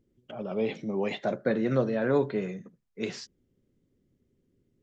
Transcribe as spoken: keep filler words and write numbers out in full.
a la vez me voy a estar perdiendo de algo que es